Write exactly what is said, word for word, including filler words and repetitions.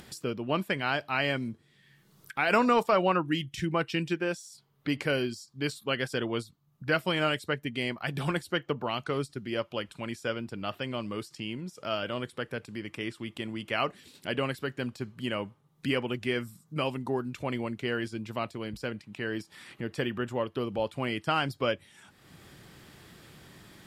So the one thing I, I am, I don't know if I want to read too much into this because this, like I said, it was definitely an unexpected game. I don't expect the Broncos to be up like twenty-seven to nothing on most teams. Uh, I don't expect that to be the case week in, week out. I don't expect them to, you know, be able to give Melvin Gordon twenty-one carries and Javonte Williams seventeen carries, you know, Teddy Bridgewater throw the ball twenty-eight times. But